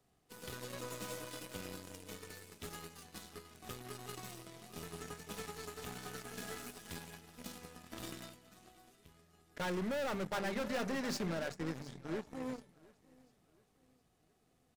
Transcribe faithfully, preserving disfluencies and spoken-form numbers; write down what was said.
Καλημέρα με Παναγιώτη Αντρίδη σήμερα στη ρύθμιση του ήχου.